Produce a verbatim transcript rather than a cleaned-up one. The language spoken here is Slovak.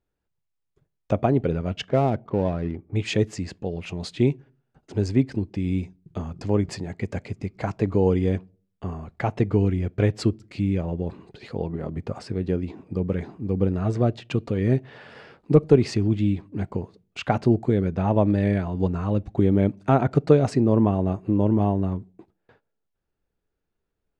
Tá pani predavačka, ako aj my všetci v spoločnosti, sme zvyknutí uh, tvoriť si nejaké také tie kategórie, uh, kategórie, predsudky, alebo psychológovia by to asi vedeli dobre, dobre nazvať, čo to je, do ktorých si ľudí ako škatulkujeme, dávame alebo nálepkujeme. A ako to je asi normálna, normálna